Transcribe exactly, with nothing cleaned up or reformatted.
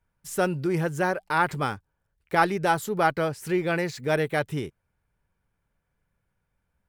सन् दुई हजार आठमा कालिदासूबाट श्रीगणेश गरेका थिए।